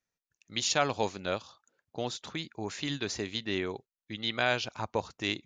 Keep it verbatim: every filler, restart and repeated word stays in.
Michal Rovner construit au fil de ses vidéos une image à portée